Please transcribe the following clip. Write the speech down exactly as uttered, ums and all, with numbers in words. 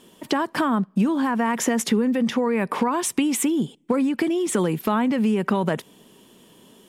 dot com, you'll have access to inventory across B C, where you can easily find a vehicle that